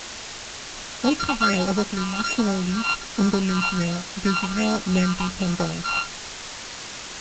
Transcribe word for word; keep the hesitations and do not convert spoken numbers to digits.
They travaillent avec les National League Indonesia de Development Tempo.